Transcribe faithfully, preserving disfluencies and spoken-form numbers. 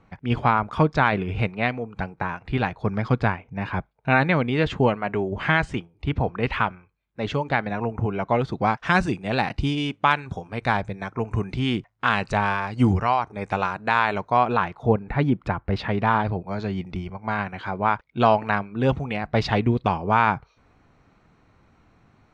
มีความเข้าใจหรือเห็นแง่มุมต่างๆที่หลายคนไม่เข้าใจนะครับดังนั้นเนี่ยวันนี้จะชวนมาดูห้าสิ่งที่ผมได้ทำในช่วงการเป็นนักลงทุนแล้วก็รู้สึกว่าห้าสิ่งนี้แหละที่ปั้นผมให้กลายเป็นนักลงทุนที่อาจจะอยู่รอดในตลาดได้แล้วก็หลายคนถ้าหยิบจับไปใช้ได้ผมก็จะยินดีมากๆนะครับว่าลองนำเรื่องพวกนี้ไปใช้ดูต่อว่า